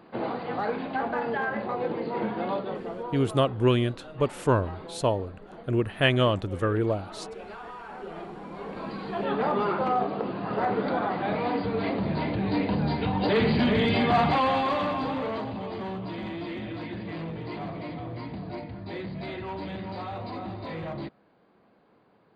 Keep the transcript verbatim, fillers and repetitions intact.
He was not brilliant, but firm, solid, and would hang on to the very last.